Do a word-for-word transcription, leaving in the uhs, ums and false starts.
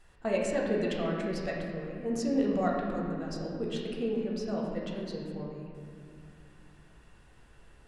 I accepted the charge respectfully, and soon embarked upon the vessel which the king himself had chosen for me.